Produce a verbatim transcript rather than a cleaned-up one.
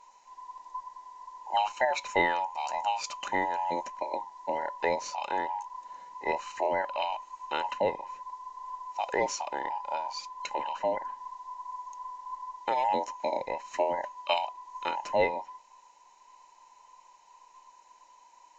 We first failed the investigator notebook where S A is four and twelve. The S A is twenty-four. And the notebook is four and twelve.